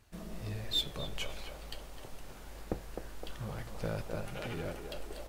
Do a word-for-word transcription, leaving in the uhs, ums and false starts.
Yes, a bunch of like that, and yeah.